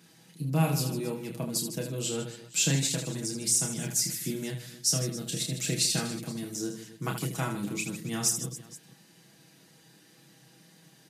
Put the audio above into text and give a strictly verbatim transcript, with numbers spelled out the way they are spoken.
I bardzo ujął mnie pomysł tego, że przejścia pomiędzy miejscami akcji w filmie są jednocześnie przejściami pomiędzy makietami różnych miast.